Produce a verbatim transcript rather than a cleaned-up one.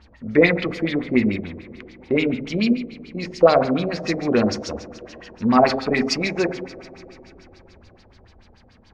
Bento, filho querido, em ti está a minha segurança, mas precisa